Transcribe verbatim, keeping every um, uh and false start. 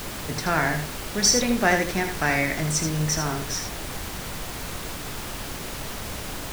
The tar were sitting by the campfire and singing songs.